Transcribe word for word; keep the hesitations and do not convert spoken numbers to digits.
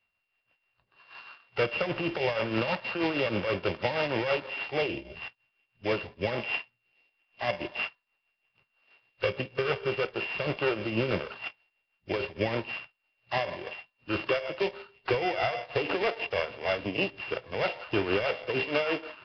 That some people are not truly and by divine right slaves was once obvious. That the earth is at the center of the universe was once obvious. You're skeptical? Go out, take a look, stars rising east, set and west. Here we are, stationary.